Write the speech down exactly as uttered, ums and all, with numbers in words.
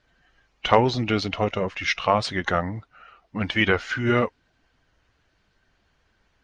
Tausende sind heute auf die Straße gegangen, um entweder für